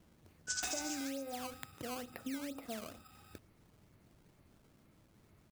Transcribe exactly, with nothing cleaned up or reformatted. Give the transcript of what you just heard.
Then we add the tomato.